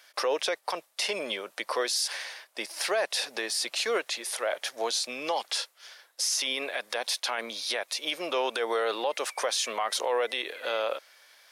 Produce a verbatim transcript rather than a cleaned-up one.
project continued because the threat, the security threat, was not seen at that time yet, even though there were a lot of question marks already uh,